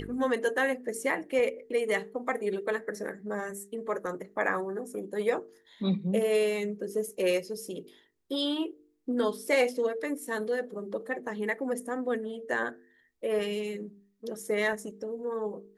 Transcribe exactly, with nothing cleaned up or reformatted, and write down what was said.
Es un momento tan especial que la idea es compartirlo con las personas más importantes para uno, siento yo. Ujú. Eh, entonces, eso sí. Y no sé, estuve pensando de pronto Cartagena como es tan bonita, eh, no sé, así como